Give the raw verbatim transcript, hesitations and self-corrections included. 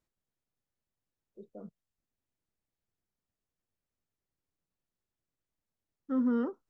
Listo. Ujú.